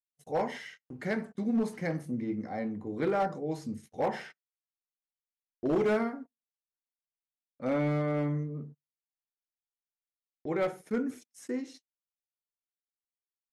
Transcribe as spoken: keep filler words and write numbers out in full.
Frosch, du, kämpf, du musst kämpfen gegen einen Gorilla-großen Frosch oder ähm, oder fünfzig